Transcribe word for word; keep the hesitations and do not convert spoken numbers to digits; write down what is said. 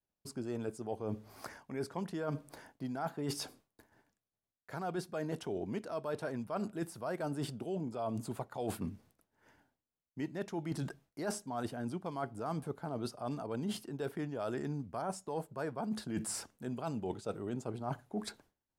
gesehen letzte Woche. Und jetzt kommt hier die Nachricht, Cannabis bei Netto. Mitarbeiter in Wandlitz weigern sich, Drogensamen zu verkaufen. Mit Netto bietet erstmalig ein Supermarkt Samen für Cannabis an, aber nicht in der Filiale in Barsdorf bei Wandlitz. In Brandenburg ist das übrigens, habe ich nachgeguckt.